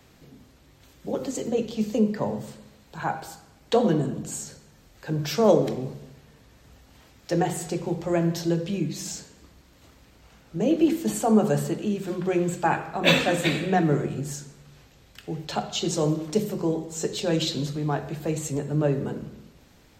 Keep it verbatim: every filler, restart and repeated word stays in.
What does it make you think of? Perhaps dominance, control, domestic or parental abuse. Maybe for some of us it even brings back unpleasant memories or touches on difficult situations we might be facing at the moment.